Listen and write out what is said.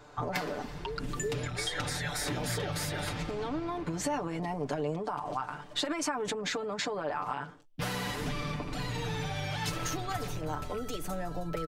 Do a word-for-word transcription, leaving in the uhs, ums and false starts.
好了好了，你能不能不再为难你的领导啊？谁被下属这么说能受得了啊？出问题了，我们底层员工背